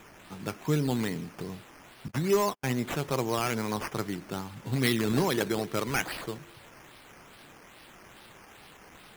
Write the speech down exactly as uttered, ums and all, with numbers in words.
da quel momento Dio ha iniziato a lavorare nella nostra vita, o meglio noi gli abbiamo permesso.